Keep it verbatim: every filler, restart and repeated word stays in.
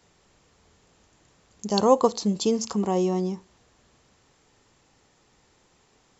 дорога в цунтинском районе